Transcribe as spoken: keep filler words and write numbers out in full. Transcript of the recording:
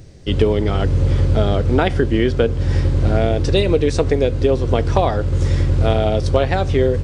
Doing uh, uh, knife reviews, but uh, today I'm going to do something that deals with my car. Uh, so what I have here